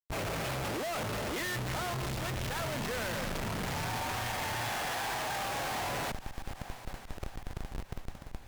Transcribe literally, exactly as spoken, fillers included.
Look, here comes the challenger!